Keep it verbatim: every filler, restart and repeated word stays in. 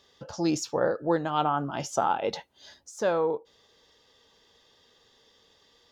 the police were were not on my side. So